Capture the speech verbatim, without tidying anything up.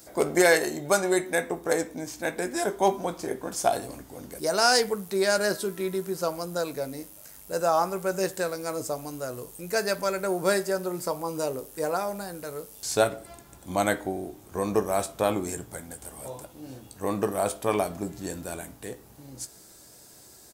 కొద్దిగా ఇబ్బంది పెట్టినట్టు ప్రయత్నించినట్టయితే కోపం వచ్చేటువంటి సహజం అనుకోండి. ఎలా ఇప్పుడు టీఆర్ఎస్ టీడీపీ సంబంధాలు కానీ లేదా ఆంధ్రప్రదేశ్ తెలంగాణ సంబంధాలు ఇంకా చెప్పాలంటే ఉభయ చంద్రుల సంబంధాలు ఎలా ఉన్నాయంటారు సార్? మనకు రెండు రాష్ట్రాలు ఏర్పడిన తర్వాత రెండు రాష్ట్రాలు అభివృద్ధి చెందాలంటే